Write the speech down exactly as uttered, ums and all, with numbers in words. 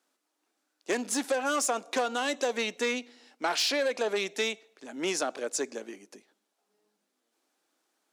Il y a une différence entre connaître la vérité, marcher avec la vérité, et la mise en pratique de la vérité.